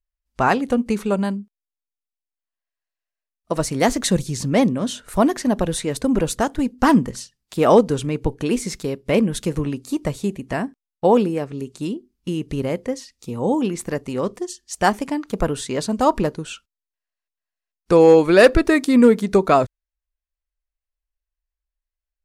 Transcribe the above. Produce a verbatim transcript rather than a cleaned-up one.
Πάλι τον τύφλωναν. Ο βασιλιάς εξοργισμένος φώναξε να παρουσιαστούν μπροστά του οι πάντες και όντως με υποκλίσεις και επένους και δουλική ταχύτητα όλοι οι αυλικοί, οι υπηρέτες και όλοι οι στρατιώτες στάθηκαν και παρουσίασαν τα όπλα τους. «Το βλέπετε εκείνο εκεί το κάστρο?»